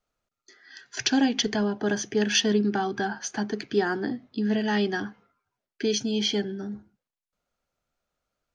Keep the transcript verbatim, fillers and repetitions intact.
Wczoraj czytała po raz pierwszy Rimbauda, Statek pijany i Verlaina, pieśń jesienną.